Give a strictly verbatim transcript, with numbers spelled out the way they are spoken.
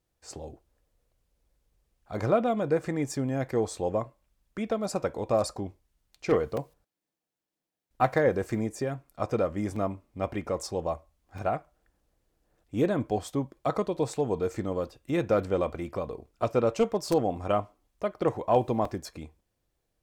slov. Ak hľadáme definíciu nejakého slova, pýtame sa tak otázku, čo je to? Aká je definícia, a teda význam napríklad slova hra? Jeden postup, ako toto slovo definovať, je dať veľa príkladov. A teda čo pod slovom hra, tak trochu automaticky